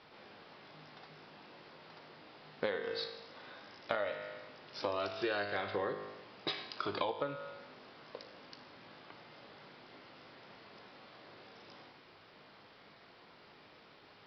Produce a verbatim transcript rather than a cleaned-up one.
There it is. Alright, so that's the icon for it. Click open.